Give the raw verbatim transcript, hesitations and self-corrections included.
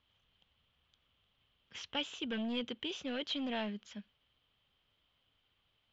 спасибо, мне эта песня очень нравится